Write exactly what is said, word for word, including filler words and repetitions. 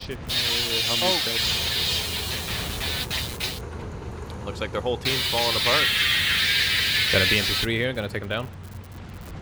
Shit, uh, oh. Looks like their whole team's falling apart. Got a B M P three here, gonna take him down.